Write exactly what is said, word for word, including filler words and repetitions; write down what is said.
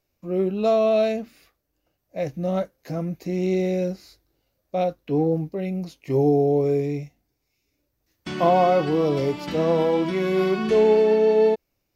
through life. At night come tears, but dawn brings joy. I will extol you, Lord.